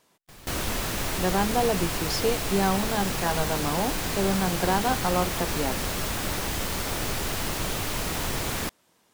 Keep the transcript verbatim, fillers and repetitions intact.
Davant de l'edifici hi ha una arcada de maó que dóna entrada a l'hort tapiat.